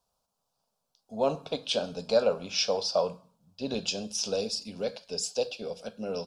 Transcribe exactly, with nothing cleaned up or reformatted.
One picture in the gallery shows how diligent slaves erect the statue of Admiral